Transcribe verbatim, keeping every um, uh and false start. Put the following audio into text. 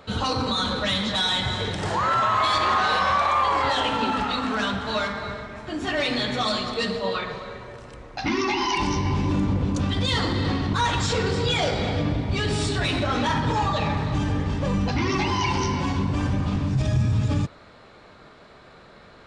Pokemon franchise. Anyway, this is what I keep the Duke around for, considering that's all he's good for. Duke, I choose you! Use strength on that boulder!